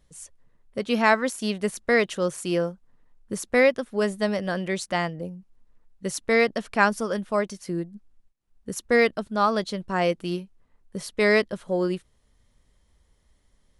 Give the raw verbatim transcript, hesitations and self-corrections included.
that you have received the spiritual seal, the spirit of wisdom and understanding, the spirit of counsel and fortitude, the spirit of knowledge and piety, the spirit of holy